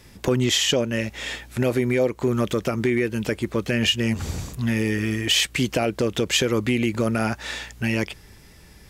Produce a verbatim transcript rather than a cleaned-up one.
poniszczone. W Nowym Jorku, no to tam był jeden taki potężny y, szpital, to, to przerobili go na, na jak